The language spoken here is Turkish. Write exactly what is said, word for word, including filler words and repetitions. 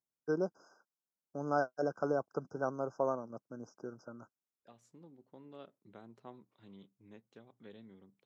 Söyle, onunla alakalı yaptığın planları falan anlatmanı istiyorum senden. Aslında bu konuda ben tam, hani, net cevap veremiyorum.